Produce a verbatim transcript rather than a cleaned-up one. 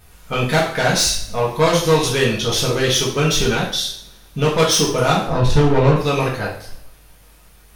En cap cas, el cost dels béns o serveis subvencionats no pot superar el seu valor de mercat.